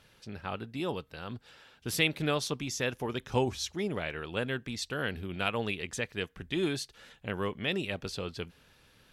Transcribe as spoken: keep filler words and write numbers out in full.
and how to deal with them. The same can also be said for the co-screenwriter, Leonard B. Stern, who not only executive produced and wrote many episodes of